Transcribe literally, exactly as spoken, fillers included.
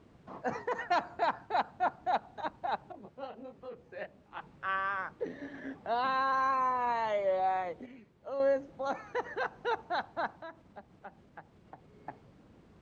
Mano do céu. Ai, ai. O espo...